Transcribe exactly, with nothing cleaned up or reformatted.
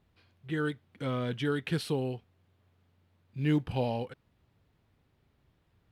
Gary uh, Jerry Kissel knew Paul.